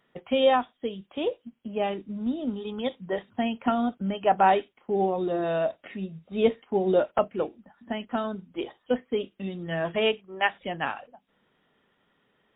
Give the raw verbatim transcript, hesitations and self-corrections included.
Le T R C T, il a mis une limite de cinquante mégabytes pour le, puis dix pour le upload. cinquante dix. Ça, c'est une règle nationale.